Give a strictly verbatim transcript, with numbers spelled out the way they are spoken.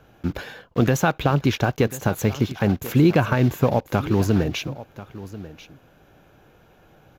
Und deshalb plant die Stadt jetzt tatsächlich ein Pflegeheim für obdachlose Menschen.